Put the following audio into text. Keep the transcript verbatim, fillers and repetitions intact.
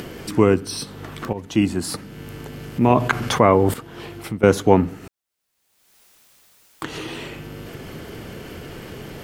Words of Jesus. Mark twelve from verse one.